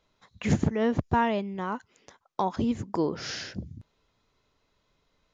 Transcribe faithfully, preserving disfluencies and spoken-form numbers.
du fleuve Paraná en rive gauche.